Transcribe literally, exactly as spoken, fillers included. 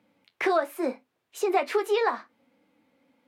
科沃斯，现在出击了！